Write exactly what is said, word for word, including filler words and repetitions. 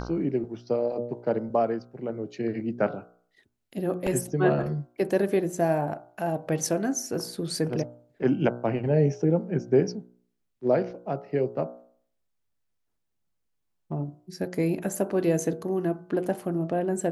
y le gusta tocar en bares por la noche guitarra. Pero es Este más, man, ¿qué te refieres a, a personas, a sus las- empleados? el- la página de Instagram es de eso, Life at Geotap. Oh, o sea que hasta podría ser como una plataforma para lanzar